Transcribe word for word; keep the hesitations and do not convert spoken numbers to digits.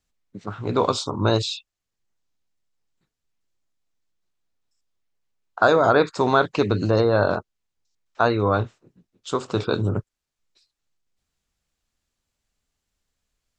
فاحمده اصلا ماشي. ايوه عرفته مركب اللي هي. ايوه ايوه شفت الفيلم ده.